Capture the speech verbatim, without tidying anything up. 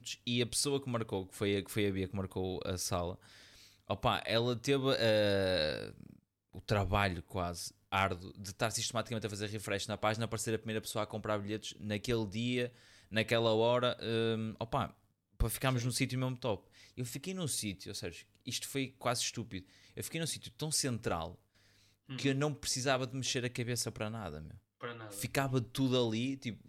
e a pessoa que marcou, que foi, que foi a Bia que marcou a sala, opa, ela teve uh, o trabalho quase árduo de estar sistematicamente a fazer refresh na página para ser a primeira pessoa a comprar bilhetes naquele dia, naquela hora, um, opa, para ficarmos no sítio mesmo top. Eu fiquei num sítio, ou seja, isto foi quase estúpido, eu fiquei num sítio tão central hum. que eu não precisava de mexer a cabeça para nada, meu. Para nada. Ficava tudo ali, tipo,